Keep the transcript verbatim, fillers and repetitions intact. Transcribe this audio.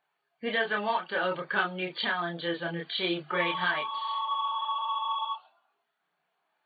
He doesn't want to overcome new challenges and achieve great heights.